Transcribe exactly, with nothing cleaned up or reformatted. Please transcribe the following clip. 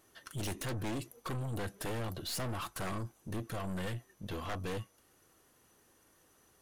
Il est abbé commendataire de Saint-Martin d'Épernay de Rabais.